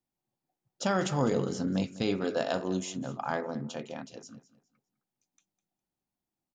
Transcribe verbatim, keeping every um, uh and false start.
Territorialism may favour the evolution of island gigantism.